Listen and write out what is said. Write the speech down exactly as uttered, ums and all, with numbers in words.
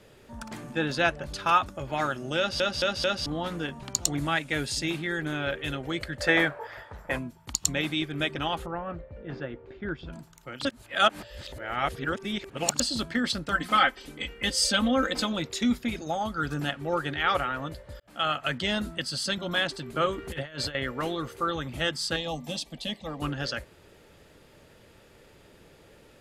that is at the top of our list. One that we might go see here in a, in a week or two and maybe even make an offer on is a Pearson. This is a Pearson thirty-five. It's similar. It's only two feet longer than that Morgan Out Island. Uh, again, it's a single-masted boat. It has a roller furling head sail. This particular one has a